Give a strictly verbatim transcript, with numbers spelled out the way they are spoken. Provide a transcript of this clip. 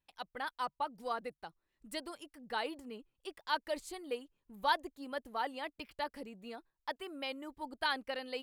ਆਪਣਾ ਆਪਾ ਗੁਆ ਦਿੱਤਾ ਜਦੋਂ ਇੱਕ ਗਾਈਡ ਨੇ ਇੱਕ ਆਕਰਸ਼ਣ ਲਈ ਵੱਧ ਕੀਮਤ ਵਾਲੀਆਂ ਟਿਕਟਾਂ ਖ਼ਰੀਦੀਆਂ ਅਤੇ ਮੈਨੂੰ ਭੁਗਤਾਨ ਕਰਨ ਲਈ